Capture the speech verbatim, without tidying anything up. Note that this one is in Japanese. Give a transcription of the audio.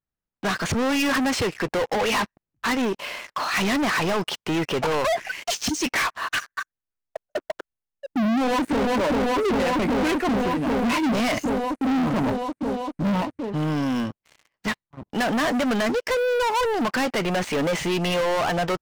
なんかそういう話を聞くと、お、やっぱり、こう早寝早起きって言うけど、しちじか。もうそうそうそう。これかもしれないね。うん。な、な、でも何かの本にも書いてありますよね。睡眠を侮っ